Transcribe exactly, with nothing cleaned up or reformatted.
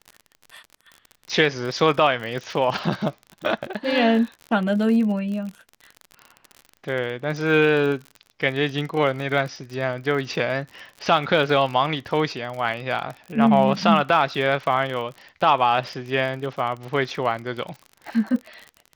确实说的倒也没错。虽然长得都一模一样。对，但是感觉已经过了那段时间了。就以前上课的时候忙里偷闲玩一下，然后上了大学反而有大把的时间，就反而不会去玩这种。